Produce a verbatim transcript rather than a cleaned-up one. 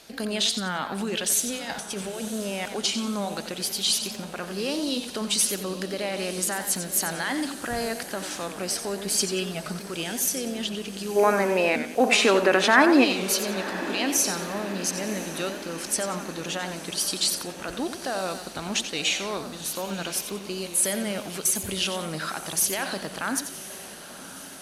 Конечно, выросли. Сегодня очень много туристических направлений, в том числе благодаря реализации национальных проектов, происходит усиление конкуренции между регионами. Общее удорожание и усиление конкуренции, оно неизменно ведет в целом к удорожанию туристического продукта, потому что еще, безусловно, растут и цены в сопряженных отраслях, это транспорт.